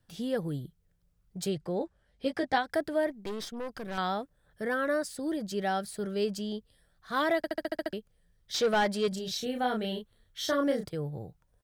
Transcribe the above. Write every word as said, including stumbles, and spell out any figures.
धीअ हुई, जेको हिकु ताक़तवर देशमुख राव राणा सूर्यजीराव सुर्वे जी हार खां पोइ शिवाजीअ जी शेवा में शामिल थियो हो।